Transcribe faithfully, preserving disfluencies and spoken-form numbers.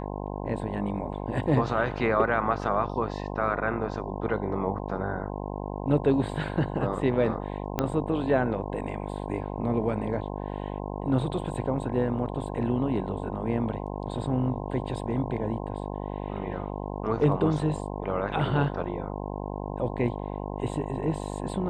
Eso ya ni modo. Vos sabés que ahora más abajo se está agarrando esa cultura que no me gusta nada. ¿No te gusta? No, sí, bueno, no. Nosotros ya lo tenemos, digo, no lo voy a negar. Nosotros festejamos el Día de Muertos el uno y el dos de noviembre. O sea, son fechas bien pegaditas. Mira, muy famoso. Entonces, la verdad es que ajá, me gustaría. Ok, es, es, es una